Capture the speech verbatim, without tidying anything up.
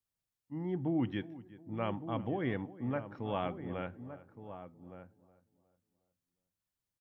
Не будет нам обоим накладно.